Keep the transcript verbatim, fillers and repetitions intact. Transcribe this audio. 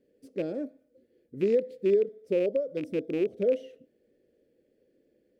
geben, wird dir zu oben, wenn du es nicht gebraucht hast,